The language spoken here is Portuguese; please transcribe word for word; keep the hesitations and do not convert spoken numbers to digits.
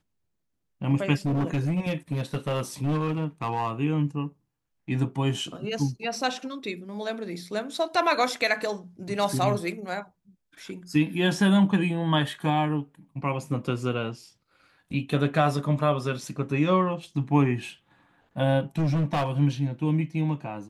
É uma Pois espécie de uma é. casinha que tinha a estátua da senhora, estava lá dentro, e depois Esse, tu- esse acho que não tive, não me lembro disso. Lembro só do Tamagotchi, que era aquele sim, dinossaurozinho, não é? Bichinho. sim, e esse era um bocadinho mais caro, comprava-se na Toys R Us. E cada casa compravas era cinquenta euros, depois ah, tu juntavas, imagina, o teu amigo tinha uma casa.